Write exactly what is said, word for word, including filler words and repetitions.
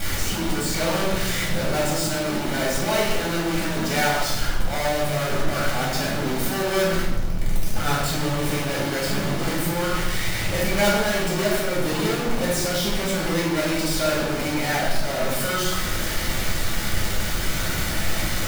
keep this going. That lets us know what you guys like, and then we can adapt all of our, our content moving forward uh, to anything that you guys are looking for. If you have an idea for a video, especially because we're really ready to start looking at uh, the first